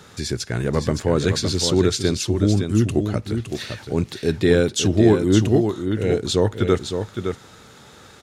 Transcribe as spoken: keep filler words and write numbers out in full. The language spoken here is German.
ist jetzt gar nicht, aber beim V H sechs ist es so, dass der einen zu hohen Öldruck hatte. Und äh, der zu hohe Öldruck äh, sorgte dafür,